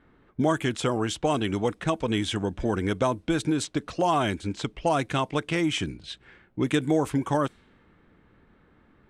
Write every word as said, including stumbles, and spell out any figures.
Markets are responding to what companies are reporting about business declines and supply complications. We get more from Carson.